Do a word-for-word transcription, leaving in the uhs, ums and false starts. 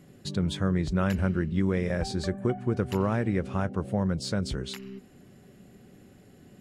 Systems Hermes nine hundred U A S is equipped with a variety of high-performance sensors.